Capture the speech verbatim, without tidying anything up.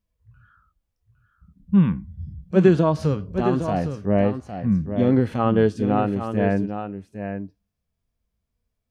Hmm. But there's also but downsides, there's also right? Downsides, hmm. right? Younger founders do Younger not understand. Do not understand.